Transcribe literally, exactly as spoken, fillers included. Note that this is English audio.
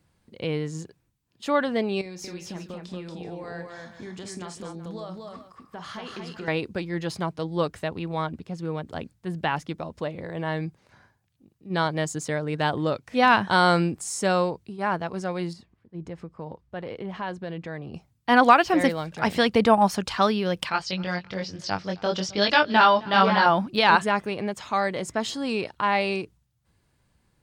is shorter than you, so we can book you, or you're just not the look. The height is great, but you're just not the look that we want because we want like this basketball player, and I'm not necessarily that look. Yeah. Um. So yeah, that was always really difficult, but it, it has been a journey. And a lot of times I, I feel like they don't also tell you, like casting directors and stuff. Like they'll just be like, oh no, no, yeah, no. Yeah. Exactly, and that's hard. Especially I.